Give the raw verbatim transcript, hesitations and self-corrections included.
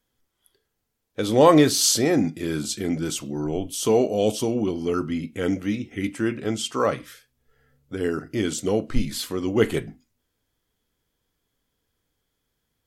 As long as sin is in this world, so also will there be envy, hatred, and strife. There is no peace for the wicked.